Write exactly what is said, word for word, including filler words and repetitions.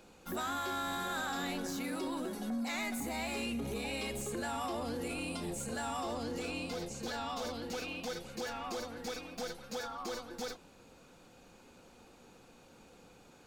Find you and take it slowly, slowly, slowly, slowly.